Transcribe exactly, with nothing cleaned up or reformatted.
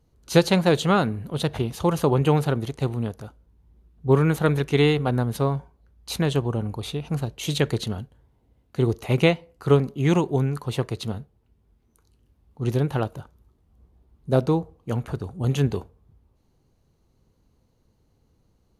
지자체 행사였지만 어차피 서울에서 먼저 온 사람들이 대부분이었다. 모르는 사람들끼리 만나면서 친해져 보라는 것이 행사 취지였겠지만, 그리고 대개 그런 이유로 온 것이었겠지만 우리들은 달랐다. 나도 영표도 원준도